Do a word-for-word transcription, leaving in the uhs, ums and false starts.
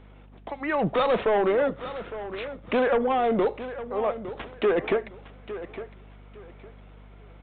Put me on gramophone here. Get it a wind up. Get it a wind up. Get it a kick. Get it a kick.